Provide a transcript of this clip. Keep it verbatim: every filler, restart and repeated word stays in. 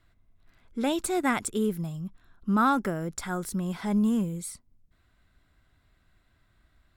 Later that evening, Margot tells me her news.